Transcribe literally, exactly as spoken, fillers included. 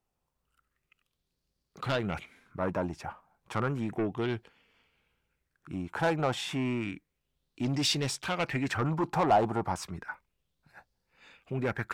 크라잉넛 말 달리자. 저는 이 곡을 이 크라잉넛이 인디씬의 스타가 되기 전부터 라이브를 봤습니다. 홍대 앞에